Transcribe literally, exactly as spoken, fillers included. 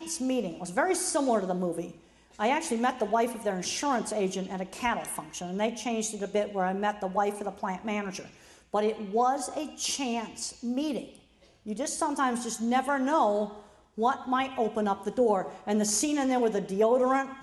This meeting was very similar to the movie. I actually met the wife of their insurance agent at a cattle function, and they changed it a bit where I met the wife of the plant manager. But it was a chance meeting. You just sometimes just never know what might open up the door. And the scene in there with the deodorant,